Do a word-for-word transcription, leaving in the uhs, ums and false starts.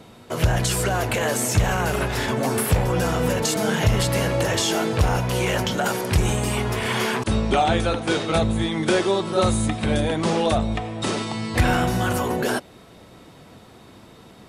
Veç flakës jarë, unë fola veç në heshtjen të shapak jet lafti. Daj da te pratim gde god da si krenula. Kam ardhur nga